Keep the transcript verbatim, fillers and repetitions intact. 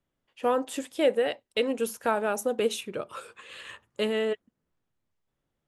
Şu an Türkiye'de en ucuz kahve aslında beş euro. Eee